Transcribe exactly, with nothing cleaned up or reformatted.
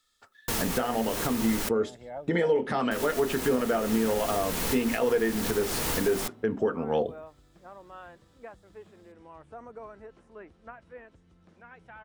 And Donald, I'll come to you first. Give me a little comment. What, what you're feeling about Emil uh, being elevated into this in this important role? Well, I don't mind. You got some fishing to do tomorrow, so I'm gonna go ahead and hit the sleep. Night, Vince. Night, Tyler.